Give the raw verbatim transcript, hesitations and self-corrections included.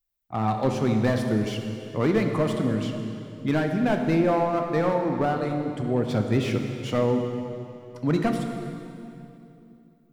uh, also investors or even customers, you know, I think that they are they are rallying towards a vision. So when it comes to